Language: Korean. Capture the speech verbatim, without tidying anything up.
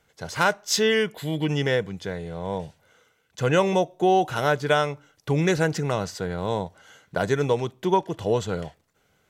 자, 사칠구구 님의 문자예요. 저녁 먹고 강아지랑 동네 산책 나왔어요. 낮에는 너무 뜨겁고 더워서요.